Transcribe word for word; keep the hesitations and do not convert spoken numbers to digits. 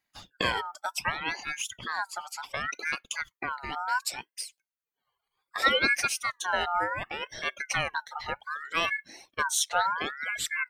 and it's one of the host parts of a very active online meetings. I'm interested to learn more about how to come up with a plan and strengthen your